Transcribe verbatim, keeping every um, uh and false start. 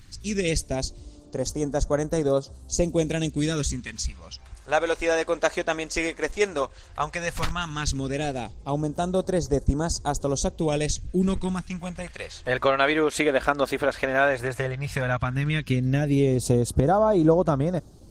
y de estas, trescientas cuarenta y dos se encuentran en cuidados intensivos. La velocidad de contagio también sigue creciendo, aunque de forma más moderada, aumentando tres décimas hasta los actuales uno coma cincuenta y tres. El coronavirus sigue dejando cifras generales desde el inicio de la pandemia que nadie se esperaba, y luego también